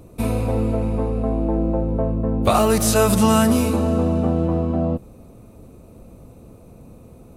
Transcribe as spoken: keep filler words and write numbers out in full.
Palica v dlani,